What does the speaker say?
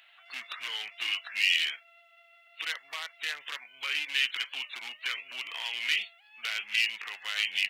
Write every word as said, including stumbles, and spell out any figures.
គឺក្នុងទល់គ្នាព្រះបាទទាំងប្រាំបីនៃព្រះពុទ្ធរូបទាំងបួនអង្គនេះដែលមានប្រវែងនេះ